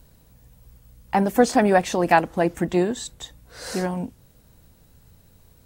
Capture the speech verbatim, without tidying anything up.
And the first time you actually got a play produced, your own?